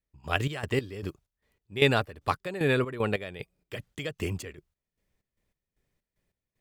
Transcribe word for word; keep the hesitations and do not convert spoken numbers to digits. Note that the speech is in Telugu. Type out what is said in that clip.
మర్యాదే లేదు. నేనతడి పక్కనే నిలబడి ఉండగానే గట్టిగా తేన్చాడు.